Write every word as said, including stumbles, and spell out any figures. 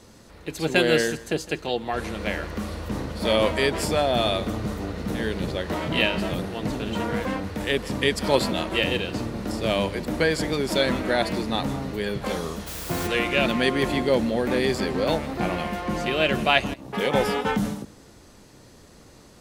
It's within where, the statistical margin of error. So it's uh, here in a second. Yeah, so one's finishing right. It's it's close enough. Yeah, it is. So it's basically the same. Grass does not wither. So there you go. And maybe if you go more days, it will. I don't know. See you later. Bye. Toodles.